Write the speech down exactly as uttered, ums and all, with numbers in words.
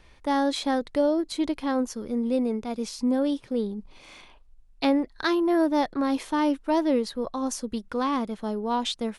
Thou shalt go to the council in linen that is snowy clean, and I know that my five brothers will also be glad if I wash their